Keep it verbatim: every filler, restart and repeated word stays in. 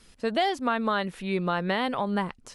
So there's my mind for you, my man, on that.